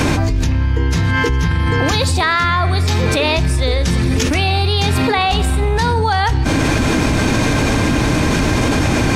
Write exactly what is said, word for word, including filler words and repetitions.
Wish I was in Texas, prettiest place in the world.